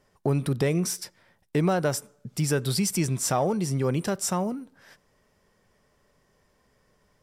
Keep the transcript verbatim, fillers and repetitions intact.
und du denkst immer, dass dieser, du siehst diesen Zaun, diesen Johanniterzaun